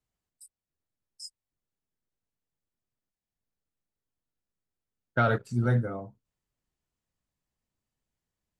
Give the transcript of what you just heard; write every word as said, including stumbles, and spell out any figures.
Cara, que legal.